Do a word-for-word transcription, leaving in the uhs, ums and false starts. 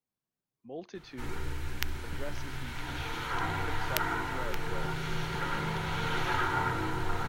Multitude addresses the issue and picks up the thread there.